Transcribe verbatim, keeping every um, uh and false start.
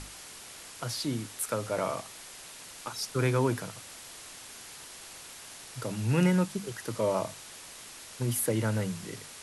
足使うから、足トレが多いかな。なんか胸の筋肉とかはもう一切いらないんで。